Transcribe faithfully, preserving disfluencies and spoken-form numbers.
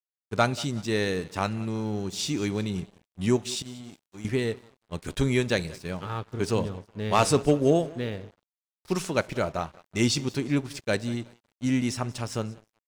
그 당시 이제 잔누 시의원이 뉴욕시 의회 어, 교통위원장이었어요. 아, 그래서 네. 와서 보고 네. 프루프가 필요하다. 네 시부터 일곱 시까지 일, 이, 삼 차선